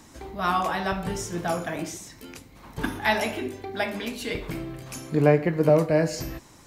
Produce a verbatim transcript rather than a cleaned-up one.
Wow, I love this without ice. I like it like milkshake. You like it without ice?